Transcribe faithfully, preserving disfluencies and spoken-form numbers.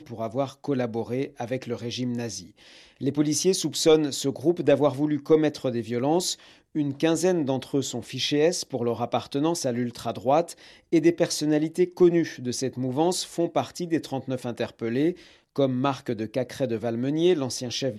pour avoir collaboré avec le régime nazi. Les policiers soupçonnent ce groupe d'avoir voulu commettre des violences. Une quinzaine d'entre eux sont fichés S pour leur appartenance à l'ultra-droite et des personnalités connues de cette mouvance font partie des trente-neuf interpellés, comme Marc de Cacrès de Valmenier, l'ancien chef